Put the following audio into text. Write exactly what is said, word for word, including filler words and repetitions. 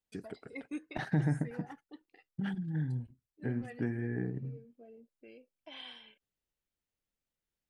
Si es que Para que cuenta. se va. Me parece muy Este, bien, me parece.